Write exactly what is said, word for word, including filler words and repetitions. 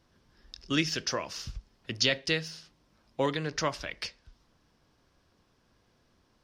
Lithotroph. Adjective. Organotrophic.